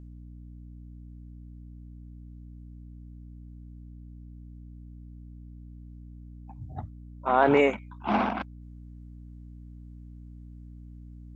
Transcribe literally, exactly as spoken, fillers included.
हाँ नहीं